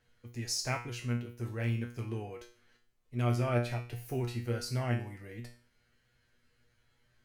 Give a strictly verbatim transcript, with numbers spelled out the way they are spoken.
of the establishment of the reign of the Lord. In Isaiah chapter forty verse nine we read,